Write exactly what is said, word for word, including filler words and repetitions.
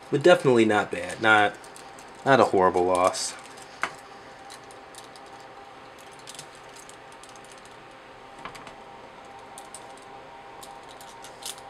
but definitely not bad. Not, not a horrible loss.